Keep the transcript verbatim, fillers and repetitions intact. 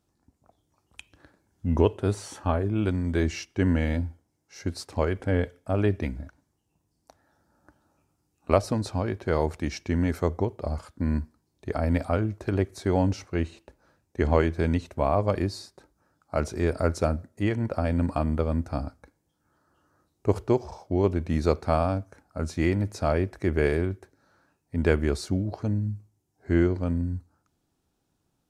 Gottes heilende Stimme schützt heute alle Dinge. Lass uns heute auf die Stimme vor Gott achten, die eine alte Lektion spricht, die heute nicht wahrer ist als, er, als an irgendeinem anderen Tag. Doch doch wurde dieser Tag als jene Zeit gewählt, in der wir suchen, hören